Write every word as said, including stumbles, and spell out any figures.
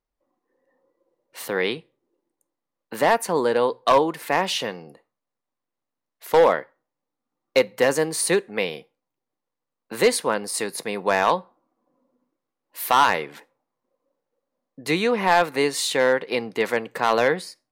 three. That's a little old-fashioned. four. It doesn't suit me. This one suits me well. five. Do you have this shirt in different colors?